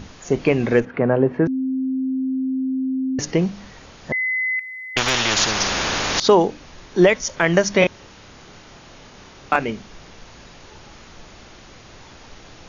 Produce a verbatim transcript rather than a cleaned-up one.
Second, risk analysis, testing, and evaluations. So let's understand planning.